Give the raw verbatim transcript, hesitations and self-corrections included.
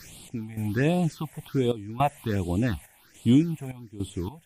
국민대 소프트웨어 융합대학원의 윤종영 교수